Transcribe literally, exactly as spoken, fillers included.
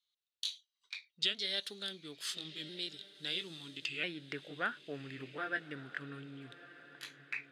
Jjajja yatugambye okufumba emmere naye lumonde teyayidde kuba omuliro gwabadde mutono nnyo.